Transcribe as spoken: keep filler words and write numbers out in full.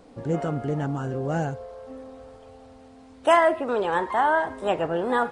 completo en plena madrugada. Cada vez que me levantaba tenía que poner una